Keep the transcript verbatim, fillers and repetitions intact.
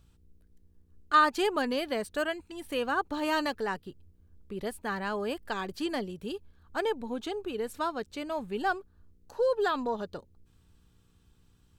આજે મને રેસ્ટોરન્ટની સેવા ભયાનક લાગી. પીરસનારાઓએ કાળજી ન લીધી અને ભોજન પીરસવા વચ્ચેનો વિલંબ ખૂબ લાંબો હતો.